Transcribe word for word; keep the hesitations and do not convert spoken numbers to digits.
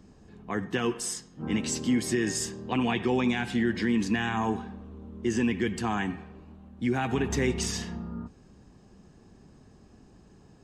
Our doubts and excuses on why going after your dreams now isn't a good time. You have what it takes.